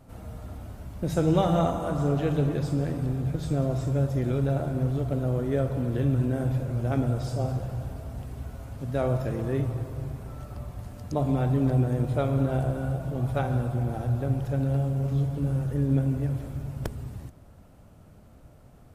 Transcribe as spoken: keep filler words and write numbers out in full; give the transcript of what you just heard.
نسأل الله عز وجل بأسمائه الحسنى وصفاته العلى أن يرزقنا وإياكم العلم النافع والعمل الصالح والدعوة إليه. اللهم علمنا ما ينفعنا وانفعنا بما علمتنا وارزقنا علما ينفعنا.